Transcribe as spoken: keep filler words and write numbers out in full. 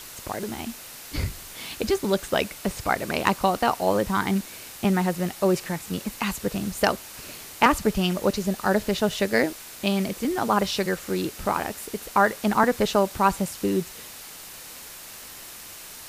Spartame. It just looks like aspartame. I call it that all the time, and my husband always corrects me. It's aspartame. So aspartame, which is an artificial sugar, and it's in a lot of sugar-free products. It's art in artificial processed foods